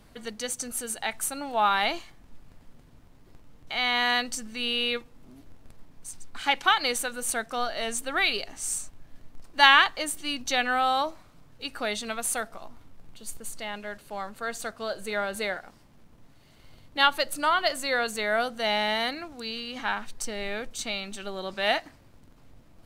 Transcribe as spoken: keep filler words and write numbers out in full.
the distances x and y, and the hypotenuse of the circle is the radius. That is the general equation of a circle, just the standard form for a circle at zero, zero. Now if it's not at zero, zero, then we have to change it a little bit.